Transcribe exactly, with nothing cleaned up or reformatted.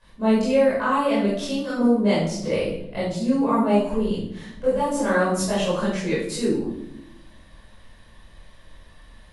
My dear, I am a king among men today, and you are my queen, but that's in our own special country of two.